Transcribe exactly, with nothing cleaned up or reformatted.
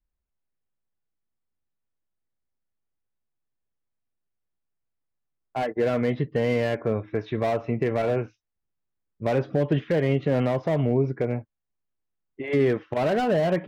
Ah, geralmente tem, é, com o festival assim tem várias, vários pontos diferentes, né? Não só música, né? E fora a galera